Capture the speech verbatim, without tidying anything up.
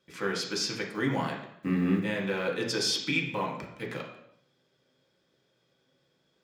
for a specific rewind. Mm-hmm. And uh, it's a speed bump pickup.